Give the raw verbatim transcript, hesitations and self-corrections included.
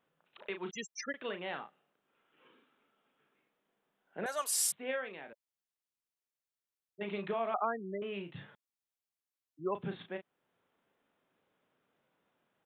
It was just trickling out. And as I'm staring at it, thinking, God, I need your perspective.